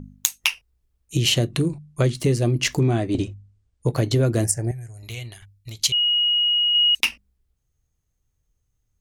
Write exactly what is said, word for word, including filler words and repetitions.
ishatu wagitezamu kikumi abiri okagibaganisamu emirundi ena nikyo